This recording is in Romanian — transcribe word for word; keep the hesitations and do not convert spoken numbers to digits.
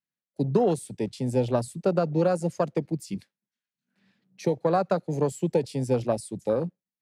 cu două sute cincizeci la sută, dar durează foarte puțin. Ciocolata cu vreo o sută cincizeci la sută